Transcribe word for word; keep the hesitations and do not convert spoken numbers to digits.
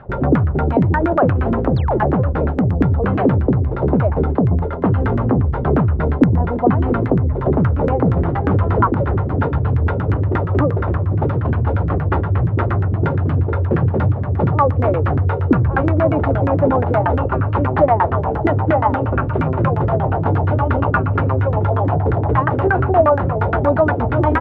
And how you wait? Okay. Okay. Everybody, get started. Okay. Are you ready to do some more jazz? Just jazz. Just jazz. After the chorus, we're going to